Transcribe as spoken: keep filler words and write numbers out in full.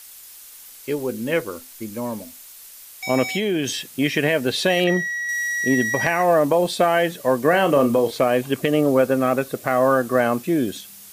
It would never be normal. On a fuse, you should have the same, either power on both sides or ground on both sides, depending on whether or not it's a power or ground fuse.